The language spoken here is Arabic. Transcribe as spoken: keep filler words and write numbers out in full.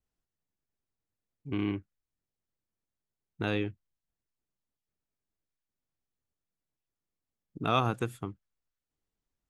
امم. ايوه. اه هتفهم.